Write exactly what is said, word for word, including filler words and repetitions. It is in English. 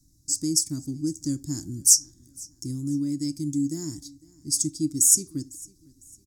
space travel with their patents. The only way they can do that is to keep it secret.